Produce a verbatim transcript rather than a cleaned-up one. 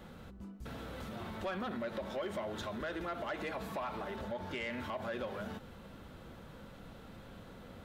喂，乜唔係毒海浮沉咩？點解擺幾盒法泥同個鏡盒喺度嘅？